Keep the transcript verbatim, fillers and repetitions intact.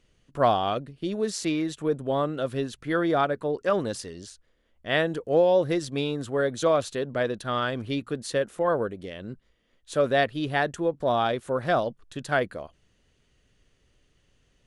Prague, he was seized with one of his periodical illnesses, and all his means were exhausted by the time he could set forward again, so that he had to apply for help to Tycho.